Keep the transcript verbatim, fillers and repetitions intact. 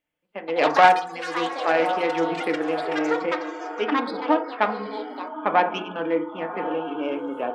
मैंने अब्बा ने मुझे इंस्पायर किया जो भी सिबलिंग्स हैं थे, लेकिन बहुत कम ख़वातीन और लड़कियाँ सिबलिंग इंजीनियरिंग में जाती